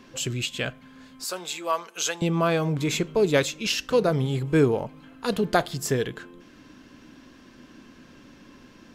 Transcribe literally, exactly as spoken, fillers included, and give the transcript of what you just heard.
Oczywiście. Sądziłam, że nie mają gdzie się podziać i szkoda mi ich było. A tu taki cyrk.